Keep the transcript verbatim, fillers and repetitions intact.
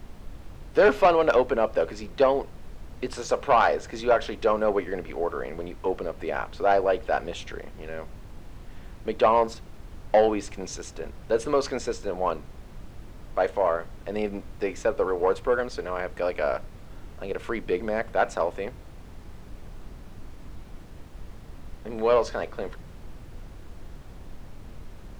They're a fun one to open up, though, because you don't, it's a surprise, because you actually don't know what you're going to be ordering when you open up the app. So I like that mystery, you know. McDonald's, always consistent. That's the most consistent one, by far. And they even, they accept the rewards program, so now I have like a, I get a free Big Mac. That's healthy. And what else can I claim for?